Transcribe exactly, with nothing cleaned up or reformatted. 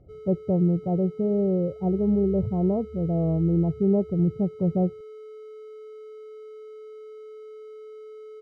Perfecto, me parece algo muy lejano, pero me imagino que muchas cosas